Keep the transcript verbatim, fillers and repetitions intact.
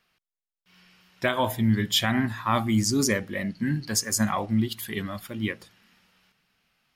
Daraufhin will Chang Harvey so sehr blenden, dass er sein Augenlicht für immer verliert.